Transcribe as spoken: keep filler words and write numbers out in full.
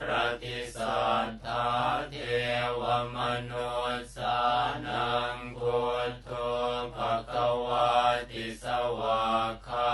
ปฏิสัทธาเทวมนุสสานังพุทโธภควาติสวากขา